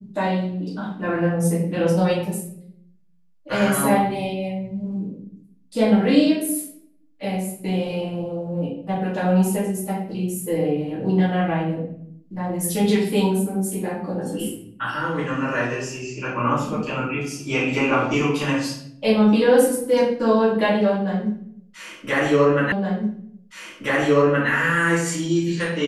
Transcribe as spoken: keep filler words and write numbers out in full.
Está ahí, ah, la verdad no sé, de los noventas. Eh, Ah, ok. sale mm, Keanu Reeves, este, la protagonista es esta actriz eh, Winona Ryder, la de Stranger Things, no sé si la conoces. Y, ajá, Winona Ryder, sí, sí, la conozco, Keanu Reeves. ¿Y el, y el vampiro quién es? El vampiro es este actor Gary Oldman. Gary Oldman. Oldman. Gary Oldman. Ay, sí, fíjate.